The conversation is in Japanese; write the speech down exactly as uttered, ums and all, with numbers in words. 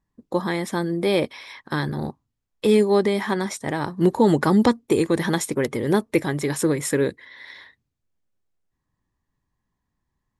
ご飯屋さんで、あの、英語で話したら、向こうも頑張って英語で話してくれてるなって感じがすごいする。